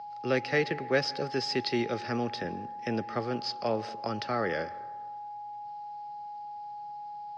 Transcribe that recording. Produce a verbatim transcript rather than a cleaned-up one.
Located west of the city of Hamilton in the province of Ontario.